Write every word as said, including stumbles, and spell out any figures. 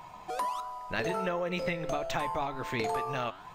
And I didn't know anything about typography, but no.